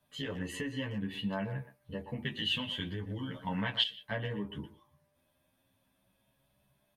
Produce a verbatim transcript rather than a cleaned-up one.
Tir des seizièmes de finale, la compétition se déroule en matchs aller-retour.